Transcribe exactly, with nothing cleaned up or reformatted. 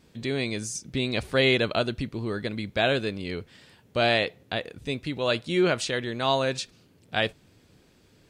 doing is being afraid of other people who are going to be better than you. But I think people like you have shared your knowledge. I